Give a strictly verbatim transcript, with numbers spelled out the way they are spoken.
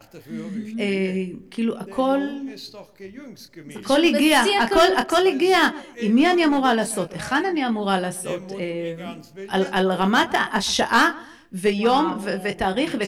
כאילו הכל, הכל הגיע, הכל הגיע, עם מי אני אמורה לעשות, היכן אני אמורה לעשות, על רמת השעה ויום ותאריך